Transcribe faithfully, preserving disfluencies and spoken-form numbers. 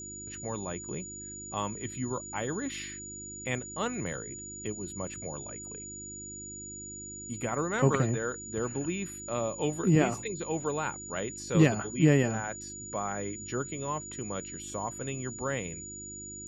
much more likely. Um, if you were Irish and unmarried, it was much more likely. You got to remember okay. their their belief uh, over yeah. these things overlap, right? So yeah. the belief yeah, yeah. that by jerking off too much, you're softening your brain